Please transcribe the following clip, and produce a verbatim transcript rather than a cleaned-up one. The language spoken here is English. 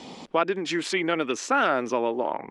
Why didn't you see none of the signs all along?